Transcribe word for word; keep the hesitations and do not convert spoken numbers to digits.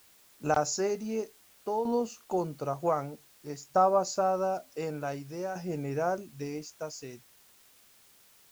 La serie "Todos contra Juan" está basada en la idea general de esta serie.